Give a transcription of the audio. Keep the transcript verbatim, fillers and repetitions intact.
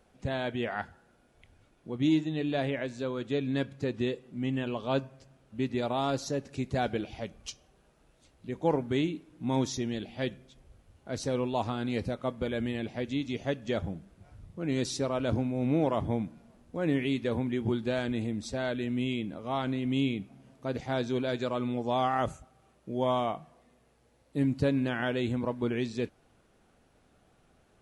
تابعة. وبإذن الله عز وجل نبتدئ من الغد بدراسة كتاب الحج لقرب موسم الحج. أسأل الله أن يتقبل من الحجيج حجهم وأن ييسر لهم أمورهم وأن يعيدهم لبلدانهم سالمين غانمين قد حازوا الأجر المضاعف وامتن عليهم رب العزة